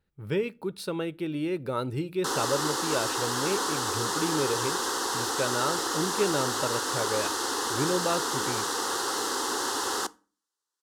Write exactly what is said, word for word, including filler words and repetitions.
वे कुछ समय के लिए गांधी के साबरमती आश्रम में एक झोपड़ी में रहे, जिसका नाम उनके नाम पर रखा गया, विनोबा कुटीर।